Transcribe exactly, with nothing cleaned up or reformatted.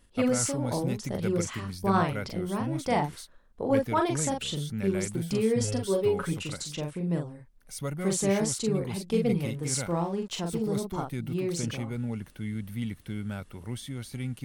He was so old that he was half blind and rather deaf, but with one exception, he was the dearest of living creatures to Geoffrey Miller. For Sarah Stewart had given him the sprawly, chubby little pup years ago.